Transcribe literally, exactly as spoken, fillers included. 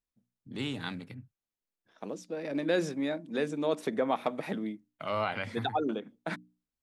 ليه يا عم كده؟ خلاص بقى يعني لازم يعني لازم نقعد في الجامعة حبة حلوين. اه انا نتعلم.